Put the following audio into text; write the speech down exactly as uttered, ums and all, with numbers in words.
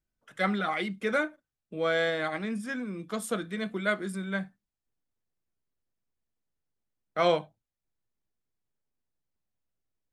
كام لعيب كده، وهننزل نكسر الدنيا كلها باذن الله. اه.